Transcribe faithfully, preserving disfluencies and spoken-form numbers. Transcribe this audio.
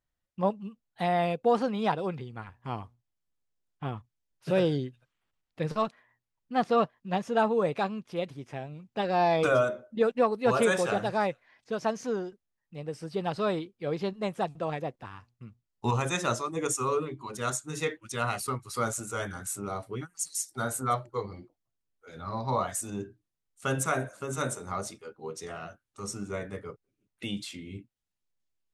蒙诶波斯尼亚的问题嘛，哈、哦、啊、哦，所以等于说那时候南斯拉夫也刚解体成大概对啊，六六六我还七个国家，在想，大概只有三四年的时间了，所以有一些内战都还在打。嗯，我还在想说，那个时候那个国家那些国家还算不算是在南斯拉夫？因为是南斯拉夫共和国，对，然后后来是分散分散成好几个国家，都是在那个地区。